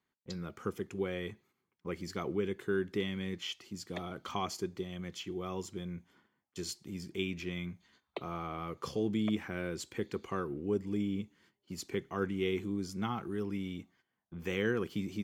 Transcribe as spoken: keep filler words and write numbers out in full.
in the perfect way. Like he's got Whitaker damaged, he's got Costa damaged, Yoel's been just he's aging. Uh, Colby has picked apart Woodley. He's picked R D A, who is not really there. Like he he